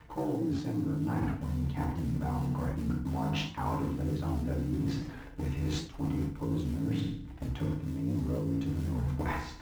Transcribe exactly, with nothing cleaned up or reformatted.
Cold December night when Captain Baumgarten marched out of Les Andelys with his twenty prisoners and took the main road to the northwest.